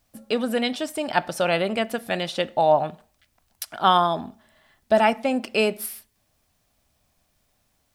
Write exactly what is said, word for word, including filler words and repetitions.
It was an interesting episode. I didn't get to finish it all. Um, but I think it's